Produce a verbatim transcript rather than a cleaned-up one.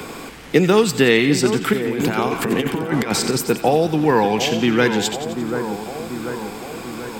In those days, a decree went out from Emperor Augustus that all the world should be registered.